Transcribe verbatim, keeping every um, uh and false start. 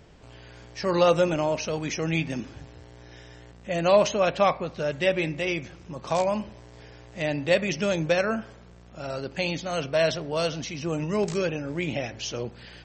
sure love them, and also we sure need them. And also I talked with uh, Debbie and Dave McCollum, and Debbie's doing better. Uh, the pain's not as bad as it was, and she's doing real good in her rehab. So